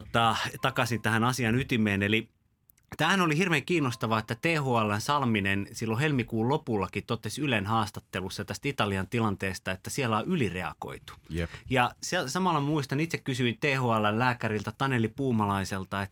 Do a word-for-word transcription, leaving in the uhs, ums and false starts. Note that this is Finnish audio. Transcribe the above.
ta, takaisin tähän asian ytimeen. Eli tämähän oli hirveän kiinnostavaa, että T H L:n Salminen silloin helmikuun lopullakin totesi Ylen haastattelussa tästä Italian tilanteesta, että siellä on ylireagoitu. Jep. Ja se, samalla muistan, itse kysyin T H L:n lääkäriltä Taneli Puumalaiselta, että